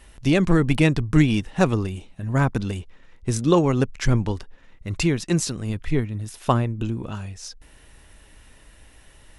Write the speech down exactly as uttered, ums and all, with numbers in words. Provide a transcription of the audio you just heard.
The Emperor began to breathe heavily and rapidly. His lower lip trembled, and tears instantly appeared in his fine blue eyes.